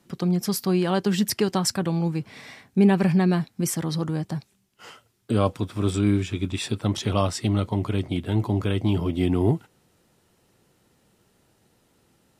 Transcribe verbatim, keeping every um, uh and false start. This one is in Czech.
potom něco stojí, ale je to vždycky otázka domluvy. My navrhneme, vy se rozhodujete. Já potvrzuji, že když se tam přihlásím na konkrétní den, konkrétní hodinu,